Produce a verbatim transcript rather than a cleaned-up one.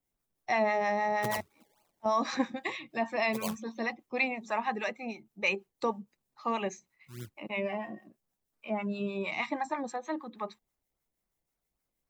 اه آه. الأف- طبعا. المسلسلات الكوري بصراحة دلوقتي بقت توب خالص. مم. آه، يعني آخر مثلا مسلسل كنت